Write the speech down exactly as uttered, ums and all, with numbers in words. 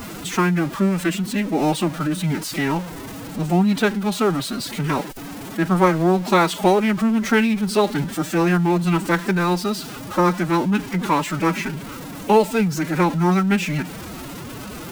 is trying to improve efficiency while also producing at scale, Livonia Technical Services can help. They provide world-class quality improvement training and consulting for failure modes and effect analysis, product development, and cost reduction. All things that can help Northern Michigan